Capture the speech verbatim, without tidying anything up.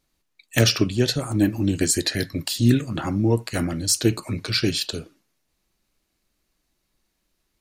Er studierte an den Universitäten Kiel und Hamburg Germanistik und Geschichte.